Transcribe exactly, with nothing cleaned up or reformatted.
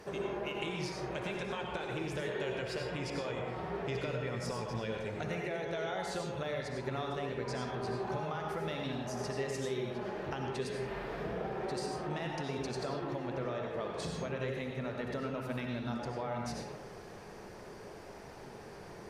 He's, I think the fact that he's their, their, their set piece guy, he's got to be on song tonight, I think. I think there, there are some players, and we can all think of examples, who come back from England to this league and just just mentally just don't come with the right approach. Whether they think, you know, they've done enough in England not to warrant